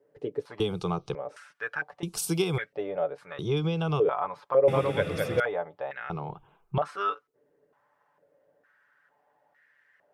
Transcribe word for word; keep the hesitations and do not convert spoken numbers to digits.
タクティクスゲームとなってます。で、タクティクスゲームっていうのはですね、有名なのがあのスパロボとかディスガイアみたいなあのマス